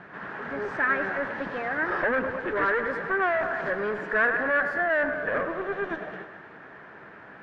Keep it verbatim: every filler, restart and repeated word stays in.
The size of the gear. Oh, water just broke. That means it's gotta come out soon. Yep.